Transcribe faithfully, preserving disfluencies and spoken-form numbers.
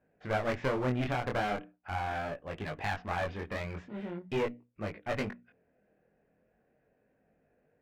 So that, like, so when you talk about, uh, like, you know, past lives or things, mm-hmm. it, like, I think